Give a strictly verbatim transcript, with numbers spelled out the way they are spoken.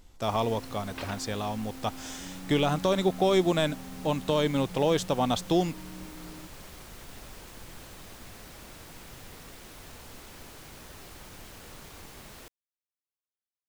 tai haluatkaan, että hän siellä on, mutta kyllähän toi niinku Koivunen on toiminut loistavana stunt.